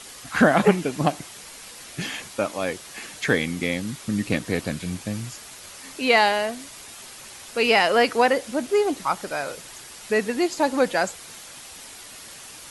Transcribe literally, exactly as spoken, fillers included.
ground and like that like train game when you can't pay attention to things. Yeah, but yeah, like what? What did they even talk about? Did they just talk about just?